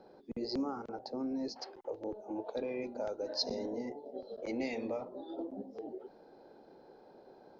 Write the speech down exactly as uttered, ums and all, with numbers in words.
Bizimana Theoneste avuka mu Karere ka Gakenke I Nemba